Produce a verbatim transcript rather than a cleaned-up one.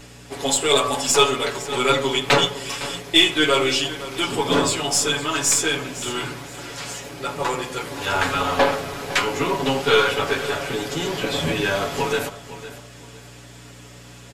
pour construire l'apprentissage de l'algorithmie et de la logique de programmation en C M un et C M deux. La parole est à vous. Bien, ben, bonjour, donc, euh, je m'appelle Pierre Pfenniking, je suis euh, prof d'informatique.